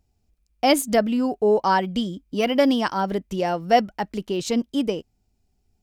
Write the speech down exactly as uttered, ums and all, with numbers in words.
S W O R D ಎರಡನೆಯ ಆವೃತ್ತಿಯ web application ಇದೆ.